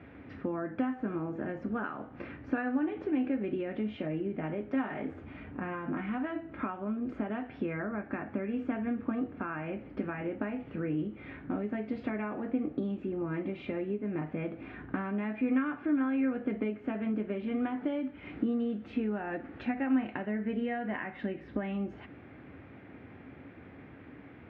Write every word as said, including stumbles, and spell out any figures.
for decimals as well. So I wanted to make a video to show you that it does. Um, I have a problem set up here. I've got thirty-seven point five divided by three. I always like to start out with an easy one to show you the method. Um, now if you're not familiar with the Big Seven division method, you need to uh, check out my other video that actually explains